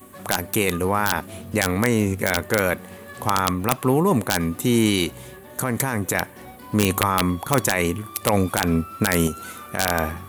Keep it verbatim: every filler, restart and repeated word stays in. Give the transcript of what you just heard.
การเกณฑ์หรือว่ายังไม่เกิดความรับรู้ร่วมกันที่ค่อนข้างจะมีความเข้าใจตรงกันใน